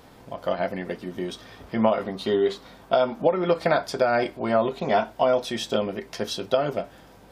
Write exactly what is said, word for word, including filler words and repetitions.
like I have any regular viewers who might have been curious. Um, what are we looking at today? We are looking at I L two Sturmovik Cliffs of Dover.